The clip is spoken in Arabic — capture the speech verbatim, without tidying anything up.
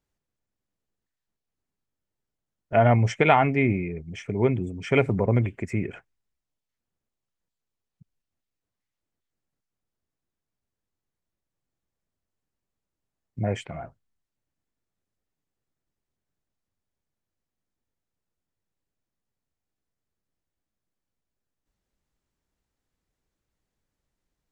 انا المشكله عندي مش في الويندوز، المشكله في البرامج الكتير. ماشي تمام.